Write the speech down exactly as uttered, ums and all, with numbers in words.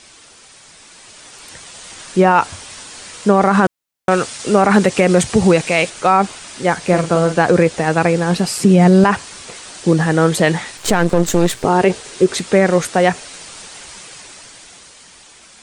Ja Noorahan, Noorahan tekee myös puhujakeikkaa ja kertoo tätä yrittäjätarinaansa siellä, kun hän on sen Jungle Juice Barin yksi perustaja.